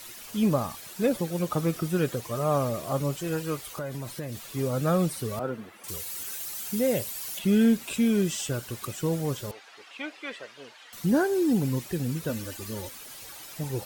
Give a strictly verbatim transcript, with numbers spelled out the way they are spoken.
今、ね、そこの壁崩れたから、あの駐車場使えませんっていうアナウンスはあるんですよ。で、救急車とか消防車を、救急車に何人も乗ってるの見たんだけど、僕